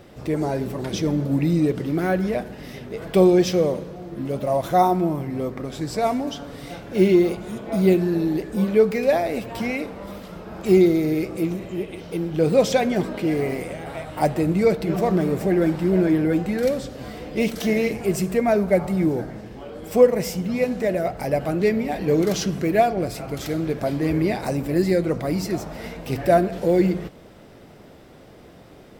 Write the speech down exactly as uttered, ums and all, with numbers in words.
Tema de información gurí de primaria, todo eso lo trabajamos, lo procesamos, eh, y, el, y lo que da es que eh, en, en los dos años que atendió este informe, que fue el veintiuno y el veintidós, es que el sistema educativo fue resiliente a la, a la pandemia, logró superar la situación de pandemia, a diferencia de otros países que están hoy